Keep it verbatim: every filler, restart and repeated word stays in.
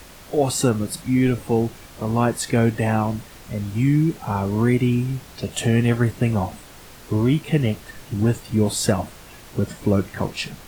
awesome, it's beautiful, the lights go down, and you are ready to turn everything off. Reconnect with yourself with Float Culture.